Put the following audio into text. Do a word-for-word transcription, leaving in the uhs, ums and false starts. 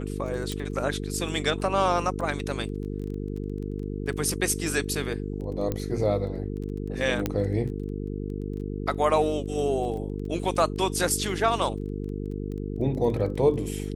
onde faz. Acho que, acho que, se eu não me engano, tá na, na Prime também. Depois você pesquisa aí pra você ver. Vou dar uma pesquisada, né? É. Eu nunca vi. Agora o, o Um Contra Todos, você assistiu já ou não? Um Contra Todos?